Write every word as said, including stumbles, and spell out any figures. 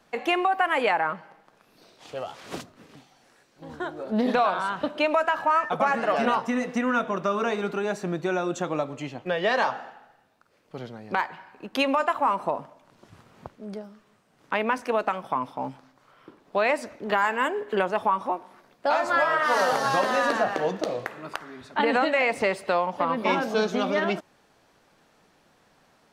¿Quién vota Nayara? Se va. Dos. ¿Quién vota Juan? Aparte, Cuatro. No. Tiene, tiene una cortadura y el otro día se metió a la ducha con la cuchilla. ¿Nayara? Pues es Nayara. Vale. ¿Y quién vota Juanjo? Yo. Hay más que votan Juanjo. Pues ganan los de Juanjo. ¡Toma! ¿Dónde es esa foto? ¿De dónde es esto, Juanjo? Esto es una foto.